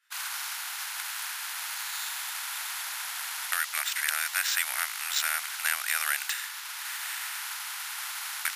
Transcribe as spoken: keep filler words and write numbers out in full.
Very blustery though. Let's see what happens um, now at the other end.